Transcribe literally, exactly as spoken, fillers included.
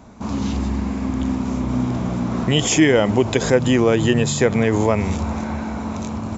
ничего будто ходила енисерной в ванну